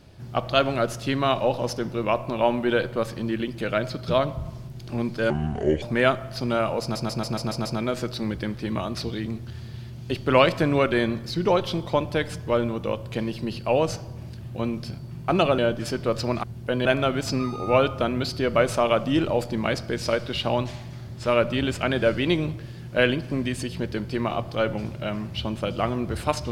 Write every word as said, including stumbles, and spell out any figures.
Abtreibung als Thema auch aus dem privaten Raum wieder etwas in die Linke reinzutragen und ähm, auch mehr zu einer Auseinandersetzung mit dem Thema anzuregen. Ich beleuchte nur den süddeutschen Kontext, weil nur dort kenne ich mich aus und andere die Situation. Wenn ihr Länder wissen wollt, dann müsst ihr bei Sarah Diehl auf die MySpace-Seite schauen. Sarah Diehl ist eine der wenigen äh, Linken, die sich mit dem Thema Abtreibung ähm, schon seit langem befasst.